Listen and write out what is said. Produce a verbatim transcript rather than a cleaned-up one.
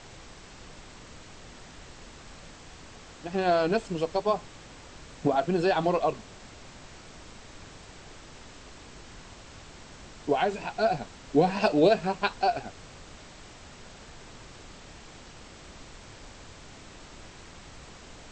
احنا ناس مثقفه وعارفين ازاي اعمار الارض، وعايز احققها وهح- وهحققها.